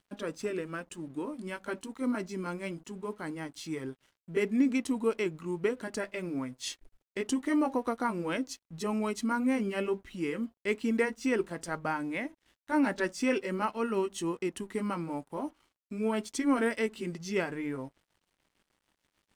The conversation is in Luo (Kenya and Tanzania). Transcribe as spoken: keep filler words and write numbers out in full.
ng'ato achiel ema tugo, nyaka tuke ma ji mang'eny tugo kanyachiel, bed ni gitugo e grube kata e ng'wech. E tuke moko kaka ng'wech, jong'wech mang'eny nyalo piem e kinde achiel kata bang'e. Ka ng'ato achiel ema olocho e tuke mamoko, ng'wech timore e kind ji ariyo.